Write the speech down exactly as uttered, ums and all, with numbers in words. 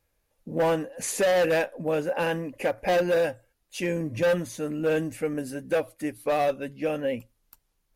One "Sarah" was an a cappella tune Johnson learned from his adoptive father, Johnny.